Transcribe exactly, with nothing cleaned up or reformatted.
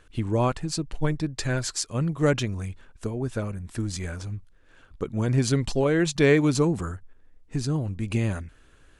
He wrought his appointed tasks ungrudgingly, though without enthusiasm. But when his employer's day was over, his own began.